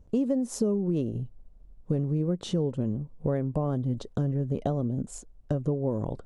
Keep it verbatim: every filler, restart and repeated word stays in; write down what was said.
Even so we, when we were children, were in bondage under the elements of the world.